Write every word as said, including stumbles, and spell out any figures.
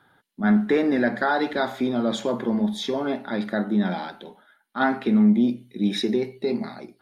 Mantenne la carica fino alla sua promozione al cardinalato, anche non vi risiedette mai.